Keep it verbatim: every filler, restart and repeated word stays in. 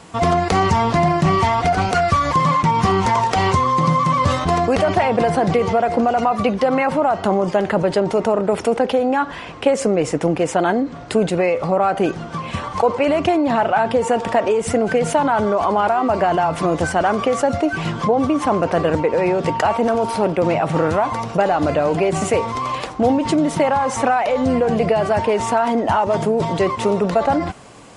Wixata eebila saddeet bara kuma lamaaf digdamii afur attamooltan kabajamtoota hordoftoota keenya keessummeessituun keessanaan Tuujubee Horaati. Qophiilee keenya har'aa keessatti kan dhiyeessinu keessaa naannoo Amaaraa magaalaa Finoota Salaam keessatti boombiin sanbata darbe yoo xiqqaate namoota soddomii afur irraa balaa madaa'uu geessise. Muummichi ministeeraa Israa'el lolli Gaazaa keessaa hin dhaabatu jechuun dubbatan